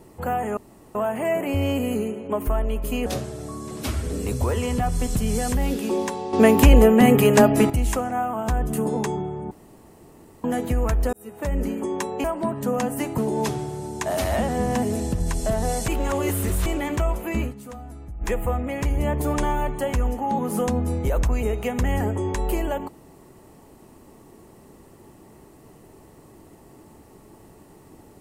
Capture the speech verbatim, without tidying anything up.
Kayo waheri mafanikio. Ni kweli napitia mengi, mengine mengi napitishwa na watu. Najua tazipendi ya moto aziku. Eh, eh, sinya wisi sinendo vichwa vya familia, tuna hata yunguzo ya kuyegemea kila